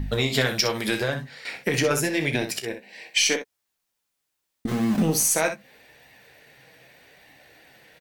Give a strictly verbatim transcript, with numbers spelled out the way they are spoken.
این که انجام میدادن اجازه نمیداد که ش... اون صد